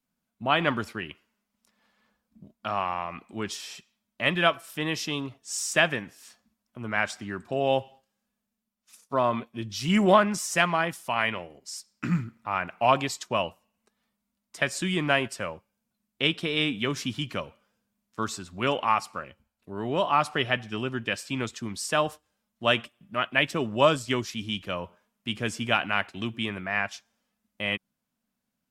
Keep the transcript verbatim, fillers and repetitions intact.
My number three, um, which ended up finishing seventh on the Match of the Year poll from the G one semifinals on August twelfth. Tetsuya Naito, a k a. Yoshihiko, versus Will Ospreay, where Will Ospreay had to deliver Destinos to himself like Naito was Yoshihiko because he got knocked loopy in the match. And